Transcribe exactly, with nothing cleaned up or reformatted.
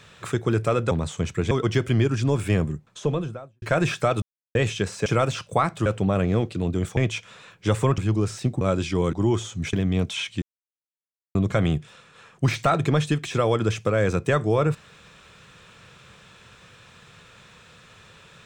que foi coletada de informações para a gente, é o dia primeiro de novembro. Somando os dados de cada estado do Nordeste, tiradas quatro do Maranhão, que não deu informações, já foram dois vírgula cinco toneladas de óleo grosso, elementos que no caminho. O estado que mais teve que tirar óleo das praias até agora